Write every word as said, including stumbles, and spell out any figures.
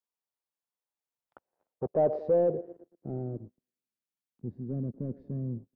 With that said, um, this is N F X saying,